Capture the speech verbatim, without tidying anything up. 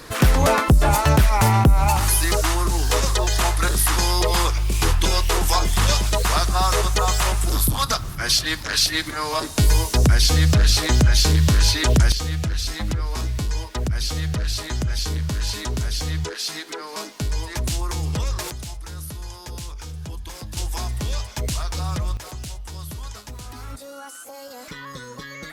Seguro o rosto compressor, todo vapor, a garota confusuda. Mexe, mexe meu amor, mexe, mexe, mexe, mexe, mexe, mexe meu amor, mexe, mexe, mexe, mexe, mexe, mexe meu amor. Seguro o rosto compressor, todo vapor, a garota confusuda.